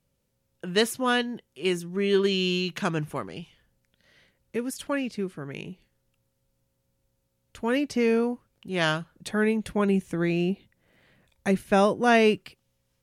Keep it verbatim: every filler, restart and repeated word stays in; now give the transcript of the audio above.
This one is really coming for me. It was twenty-two for me. twenty-two. Yeah. Turning twenty-three. I felt like